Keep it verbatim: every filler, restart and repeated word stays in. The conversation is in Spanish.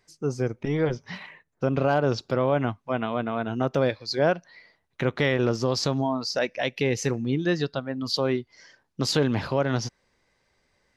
Los acertijos son raros, pero bueno, bueno, bueno, bueno, no te voy a juzgar. Creo que los dos somos, hay, hay que ser humildes. Yo también no soy, no soy el mejor en los